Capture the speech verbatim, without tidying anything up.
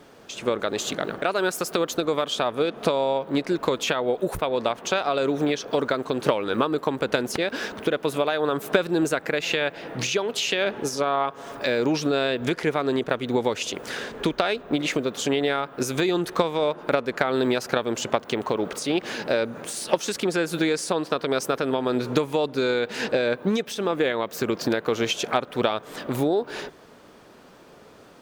właściwe organy ścigania. Rada Miasta Stołecznego Warszawy to nie tylko ciało uchwałodawcze, ale również organ kontrolny. Mamy kompetencje, które pozwalają nam w pewnym zakresie wziąć się za różne wykrywane nieprawidłowości. Tutaj mieliśmy do czynienia z wyjątkowo radykalnym, jaskrawym przypadkiem korupcji. O wszystkim zdecyduje sąd, natomiast na ten moment dowody nie przemawiają absolutnie na korzyść Artura W.